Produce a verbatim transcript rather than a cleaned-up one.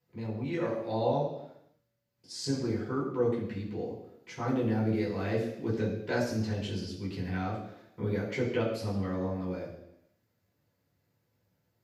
man, we are all simply hurt, broken people trying to navigate life with the best intentions as we can have, and we got tripped up somewhere along the way.